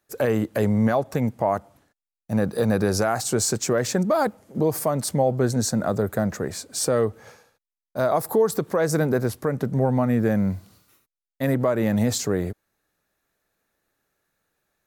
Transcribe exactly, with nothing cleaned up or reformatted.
a, a melting pot in a, in a disastrous situation, but will fund small business in other countries. So, uh, of course, the president that has printed more money than anybody in history